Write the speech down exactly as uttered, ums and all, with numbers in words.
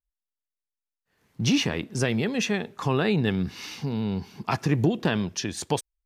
Dzisiaj zajmiemy się kolejnym hmm, atrybutem czy sposobem